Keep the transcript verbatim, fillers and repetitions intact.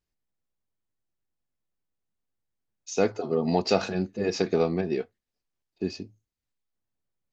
Exacto, pero mucha gente se quedó en medio. Sí, sí.